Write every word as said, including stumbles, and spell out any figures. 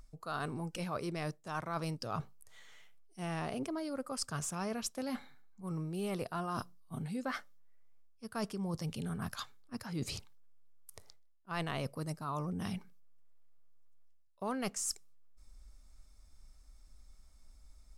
mukaan mun keho imeyttää ravintoa. Enkä mä juuri koskaan sairastele. Mun mieliala on hyvä ja kaikki muutenkin on aika, aika hyvin. Aina ei kuitenkaan ollut näin. Onneksi